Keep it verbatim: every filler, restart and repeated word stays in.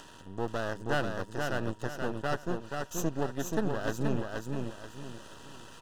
بۆ بایەخدان بە کەسانی تەکنۆکرات و سوودوەرگرتن لە ئەزموون و ئەزموون